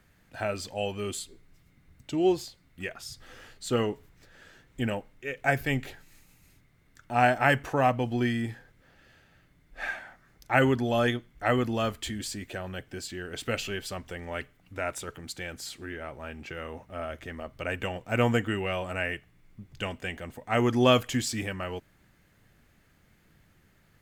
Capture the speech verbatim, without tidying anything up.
has all those tools? Yes. So, you know, I think I I probably I would like I would love to see Kelenic this year, especially if something like that circumstance where you outlined, Joe, uh, came up. But I don't I don't think we will, and I don't think unfor- I would love to see him. I will